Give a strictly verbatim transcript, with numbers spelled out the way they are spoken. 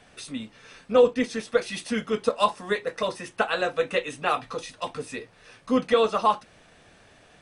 me. No disrespect, she's too good to offer it. The closest that I'll ever get is now because she's opposite. Good girls are hot.